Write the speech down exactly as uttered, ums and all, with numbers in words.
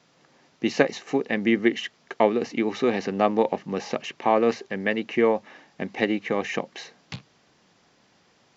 besides food and beverage outlets IT also has A number of massage parlours and manicure and pedicure shops